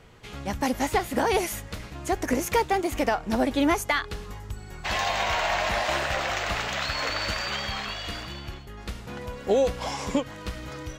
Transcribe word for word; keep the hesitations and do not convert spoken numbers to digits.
やっぱりパスはすごいです。ちょっと苦しかったんですけど登り切りました。お